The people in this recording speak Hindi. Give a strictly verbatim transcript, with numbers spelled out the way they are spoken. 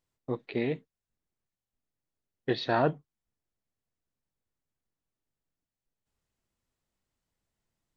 ओके। इरशाद।